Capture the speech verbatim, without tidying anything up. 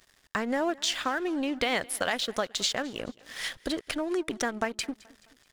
I know a charming new dance that I should like to show you, but it can only be done by two